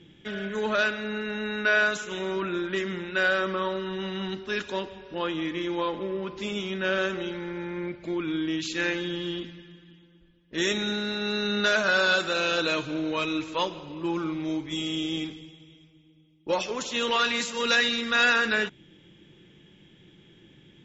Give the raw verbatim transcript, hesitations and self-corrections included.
أيها الناس علمنا منطق الطير وأوتينا من كل شيء إن هذا لهو الفضل المبين وحشر لسليمان